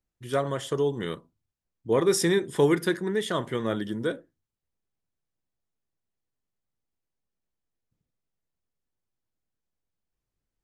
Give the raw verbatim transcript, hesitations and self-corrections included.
Güzel maçlar olmuyor. Bu arada senin favori takımın ne Şampiyonlar Ligi'nde?